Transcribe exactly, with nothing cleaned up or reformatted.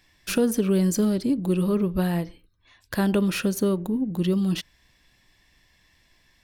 Omushozi Rwenzori guriho Rubaare kandi omushozi ogu guri omu